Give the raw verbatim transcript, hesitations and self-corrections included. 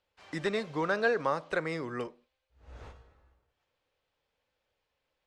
ഇതിന് ഗുണങ്ങൾ മാത്രമേ ഉള്ളൂ.